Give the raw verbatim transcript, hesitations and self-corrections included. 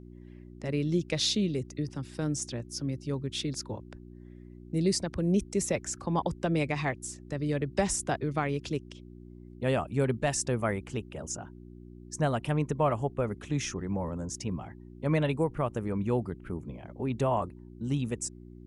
Där det är lika kyligt utan fönstret som i ett yoghurtkylskåp. Ni lyssnar på nittiosex komma åtta megahertz där vi gör det bästa ur varje klick. Ja, ja, gör det bästa ur varje klick, Elsa. Snälla, kan vi inte bara hoppa över klyschor i morgonens timmar? Jag menar, igår pratade vi om yoghurtprovningar och idag livets...